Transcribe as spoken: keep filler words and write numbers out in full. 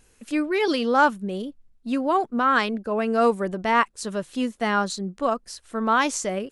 If you really love me, you won't mind going over the backs of a few thousand books for my sake.